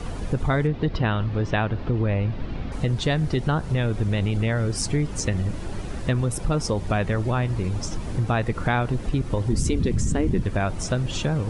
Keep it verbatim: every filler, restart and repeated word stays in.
The part of the town was out of the way, and Jem did not know the many narrow streets in it, and was puzzled by their windings, and by the crowd of people who seemed excited about some show.